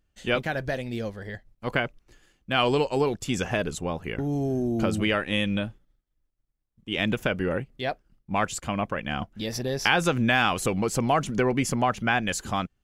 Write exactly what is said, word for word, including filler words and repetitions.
yep. and kind of betting the over here. Okay. Now, a little a little tease ahead as well here. Because we are in the end of February. Yep. March is coming up right now. Yes, it is. As of now, so some March, there will be some March Madness content